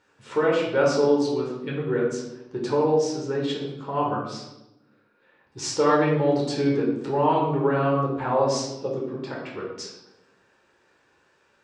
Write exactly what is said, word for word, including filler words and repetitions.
fresh vessels with immigrants, the total cessation of commerce, the starving multitude that thronged around the palace of the protectorate.